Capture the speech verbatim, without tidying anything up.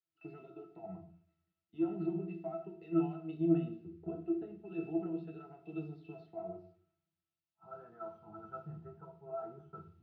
que o jogador toma. E é um jogo de fato enorme, imenso. Quanto tempo levou para você gravar todas as suas falas? Olha, Nelson, eu já tentei calcular isso aqui.